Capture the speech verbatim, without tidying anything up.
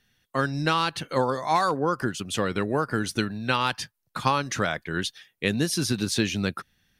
are not, or are workers, I'm sorry, they're workers, they're not contractors. And this is a decision that